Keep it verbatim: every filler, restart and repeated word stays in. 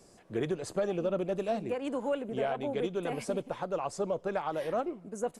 جريدو الاسباني اللي ضرب النادي الاهلي، جريدو هو اللي بيدربه، يعني جريدو لما ساب اتحاد العاصمه طلع على ايران بالظبط.